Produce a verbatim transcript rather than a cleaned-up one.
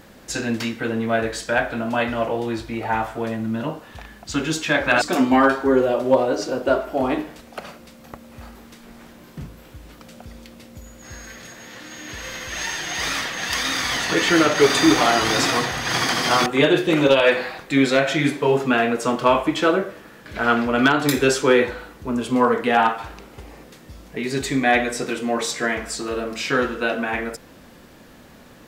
Sit in deeper than you might expect, and it might not always be halfway in the middle. So just check that. I'm just going to mark where that was at that point. Make sure not to go too high on this one. Um, the other thing that I do is actually use both magnets on top of each other. Um, when I'm mounting it this way, when there's more of a gap, I use the two magnets so there's more strength, so that I'm sure that that magnet's